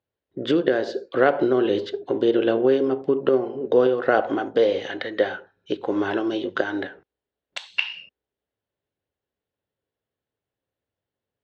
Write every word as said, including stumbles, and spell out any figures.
Judas Rap Knowledge obedo lawer ma pud dong goyo rap maber adada I kumalo me Uganda.